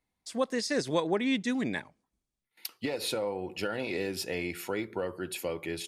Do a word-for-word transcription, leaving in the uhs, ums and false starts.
what this is. What what are you doing now? Yeah, so Journey is a freight brokerage focused